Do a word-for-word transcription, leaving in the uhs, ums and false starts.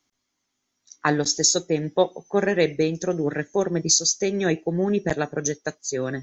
Allo stesso tempo occorrerebbe introdurre forme di sostegno ai comuni per la progettazione.